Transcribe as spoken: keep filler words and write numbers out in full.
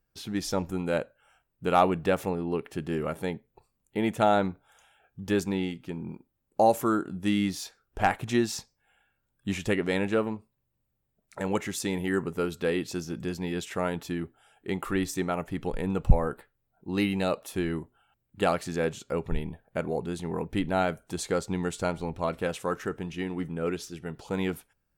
This would be something that, that I would definitely look to do. I think anytime Disney can offer these packages, you should take advantage of them. And what you're seeing here with those dates is that Disney is trying to increase the amount of people in the park leading up to Galaxy's Edge opening at Walt Disney World. Pete and I have discussed numerous times on the podcast for our trip in June. We've noticed there's been plenty of